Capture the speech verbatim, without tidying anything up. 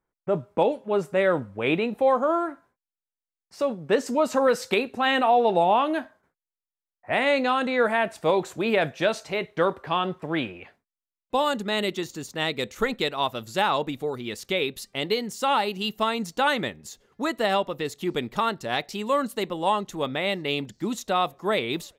The boat was there waiting for her? So this was her escape plan all along? Hang on to your hats, folks. We have just hit DerpCon three. Bond manages to snag a trinket off of Zhao before he escapes, and inside he finds diamonds. With the help of his Cuban contact, he learns they belong to a man named Gustav Graves,